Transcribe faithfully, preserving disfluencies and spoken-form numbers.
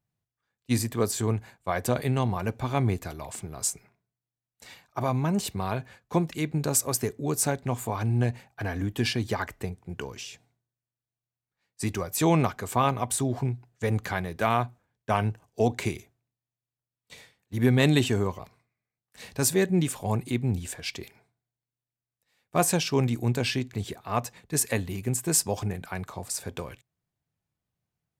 Die Situation weiter in normale Parameter laufen lassen. Aber manchmal kommt eben das aus der Urzeit noch vorhandene analytische Jagddenken durch. Situation nach Gefahren absuchen, wenn keine da, dann okay. Liebe männliche Hörer, das werden die Frauen eben nie verstehen. Was ja schon die unterschiedliche Art des Erlegens des Wochenendeinkaufs verdeutlicht.